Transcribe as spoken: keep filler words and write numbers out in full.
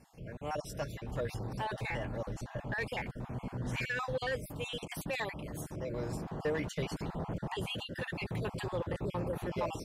I'm not a stuffing person. Okay. Yeah, really okay. How was the asparagus? It was very tasty. I think it could have been cooked a little bit longer for yes.